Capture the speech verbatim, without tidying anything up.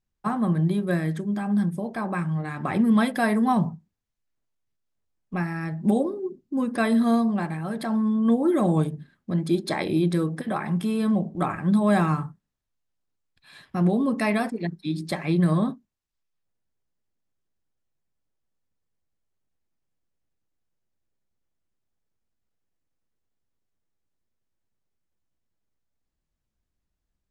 Đó, mà mình đi về trung tâm thành phố Cao Bằng là bảy mươi mấy cây đúng không? Mà bốn mươi cây hơn là đã ở trong núi rồi. Mình chỉ chạy được cái đoạn kia một đoạn thôi à. Mà bốn mươi cây đó thì là chị chạy nữa.